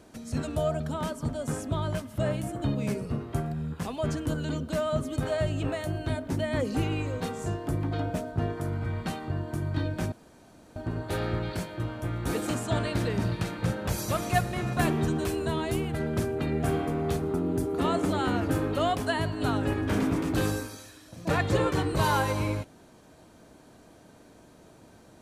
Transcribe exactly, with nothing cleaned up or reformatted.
See the motor cars with a smiling face at the wheel. I'm watching the little girls with their men at their heels. It's a sunny day, but get me back to the night, 'cause I love that night. Back to the night.